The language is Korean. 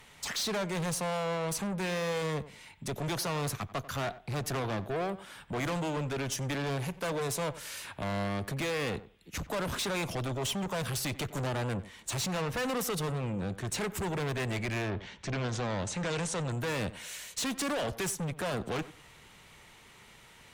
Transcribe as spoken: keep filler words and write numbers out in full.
착실하게 해서 상대 이제 공격 상황에서 압박해 들어가고 뭐 이런 부분들을 준비를 했다고 해서 어 그게 효과를 확실하게 거두고 십육 강에 갈 수 있겠구나라는 자신감을 팬으로서 저는 그 체력 프로그램에 대한 얘기를 들으면서 생각을 했었는데 실제로 어땠습니까? 월